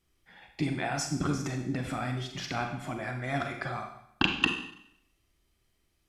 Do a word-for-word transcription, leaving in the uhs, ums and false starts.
dem ersten Präsidenten der Vereinigten Staaten von Amerika.